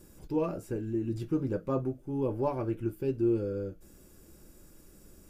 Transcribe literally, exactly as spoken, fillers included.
Pour toi, ça, le, le diplôme, il n'a pas beaucoup à voir avec le fait de, euh,